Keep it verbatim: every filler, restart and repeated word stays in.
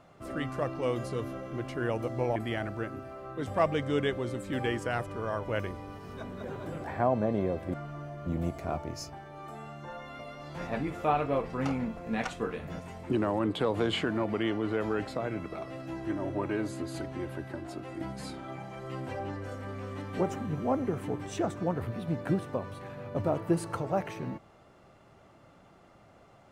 three truckloads of material that belonged to Deanna Britton. It was probably good it was a few days after our wedding. How many of the unique copies? Have you thought about bringing an expert in? You know, until this year, nobody was ever excited about, you know, what is the significance of these? What's wonderful, just wonderful, gives me goosebumps about this collection